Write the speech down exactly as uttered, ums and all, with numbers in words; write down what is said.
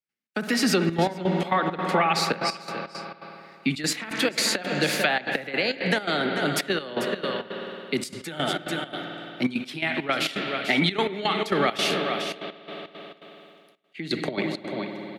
But this is a normal part of the process. You just have to accept the fact that it ain't done until it's done. And you can't rush it. And you don't want to rush it. Here's the point.